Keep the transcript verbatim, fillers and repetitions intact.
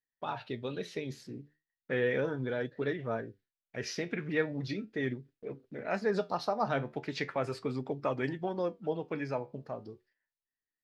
Parque, Evanescence, é, Angra e por aí vai. Aí sempre via o dia inteiro. Eu- às vezes eu passava raiva porque tinha que fazer as coisas no computador. Ele mono- monopolizava o computador.